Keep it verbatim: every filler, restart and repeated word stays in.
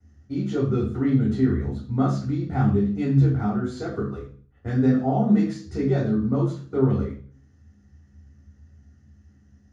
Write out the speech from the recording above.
Each of the three materials must be pounded into powder separately, and then all mixed together most thoroughly.